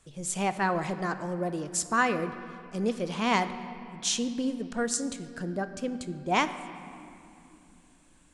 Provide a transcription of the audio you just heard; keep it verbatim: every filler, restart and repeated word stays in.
His half-hour had not already expired, and if it had, would she be the person to conduct him to death?